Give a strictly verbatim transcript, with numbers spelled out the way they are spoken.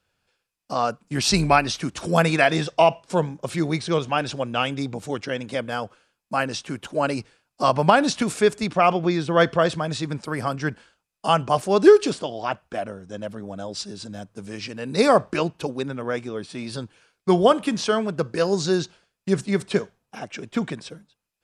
Uh, you're seeing minus two twenty. That is up from a few weeks ago. It was minus one ninety before training camp. Now minus two twenty. Uh, but minus two fifty probably is the right price, minus even three hundred on Buffalo. They're just a lot better than everyone else is in that division, and they are built to win in the regular season. The one concern with the Bills is you have, you have two, actually, two concerns.